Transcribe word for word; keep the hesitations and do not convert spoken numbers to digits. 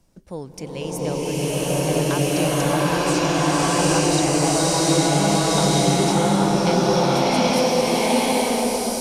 Pull delays the update